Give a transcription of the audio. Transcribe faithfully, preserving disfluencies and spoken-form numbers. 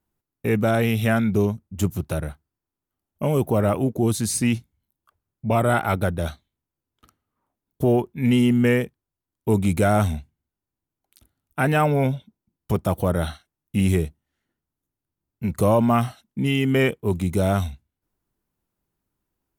ebe ahịhịa ndụ jupụtara. O nwekwara ukwu osisi gbara agada kwụ n'ime ogige ahụ. Anyanwụ pụtakwara ihe nke ọma n'ime ogige ahụ.